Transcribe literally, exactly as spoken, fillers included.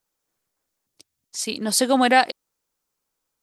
Sí, no sé cómo era